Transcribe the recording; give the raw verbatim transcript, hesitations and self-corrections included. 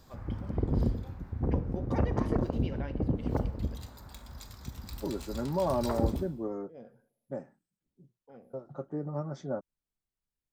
お金稼ぐ意味がないですよね、そうですよね。まあ、あの、全部、ね、うん、家庭の話なん